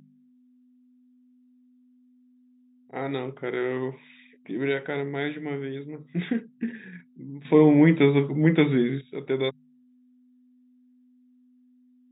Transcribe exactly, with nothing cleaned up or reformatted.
Ah, não, cara, eu quebrei a cara mais de uma vez, mano. Foram muitas, muitas vezes, até dar.